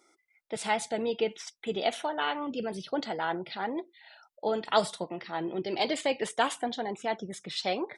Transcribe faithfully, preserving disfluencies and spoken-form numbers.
Das heißt, bei mir gibt es P D F-Vorlagen, die man sich runterladen kann und ausdrucken kann. Und im Endeffekt ist das dann schon ein fertiges Geschenk.